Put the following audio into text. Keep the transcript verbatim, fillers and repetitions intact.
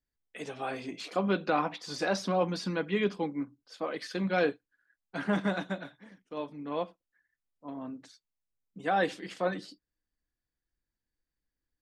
Ey, da war ich, ich glaube, da habe ich das erste Mal auch ein bisschen mehr Bier getrunken. Das war extrem geil. So auf dem Dorf. Und ja, ich, ich fand, ich,